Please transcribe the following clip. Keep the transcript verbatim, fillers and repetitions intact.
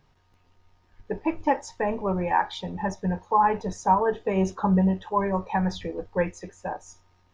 The Pictet-Spengler reaction has been applied to solid-phase combinatorial chemistry with great success.